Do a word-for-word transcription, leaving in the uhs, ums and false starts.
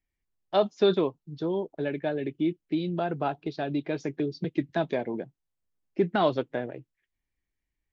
अब सोचो, जो लड़का लड़की तीन बार भाग के शादी कर सकते हैं उसमें कितना प्यार होगा, कितना हो सकता है भाई।